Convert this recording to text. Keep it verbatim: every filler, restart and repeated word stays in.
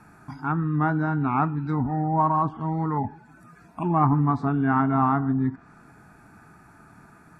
محمدا عبده ورسوله. اللهم صل على عبدك